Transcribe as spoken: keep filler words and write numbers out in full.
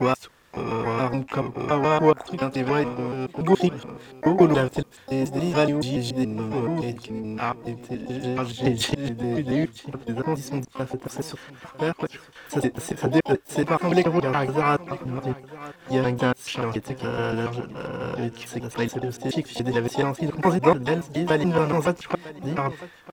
c'est pas semblé que il y a un gars qui était que c'est que c'est déjà aussi dans dans dans